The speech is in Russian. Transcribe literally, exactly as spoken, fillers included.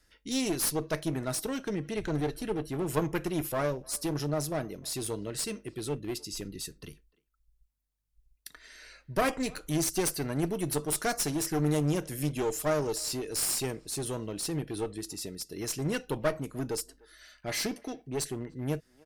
И с вот такими настройками переконвертировать его в эм пэ три файл с тем же названием. Сезон ноль семь, эпизод двести семьдесят три. Батник, естественно, не будет запускаться, если у меня нет видеофайла с сезон ноль семь, эпизод двести семьдесят три. Если нет, то батник выдаст ошибку, если нет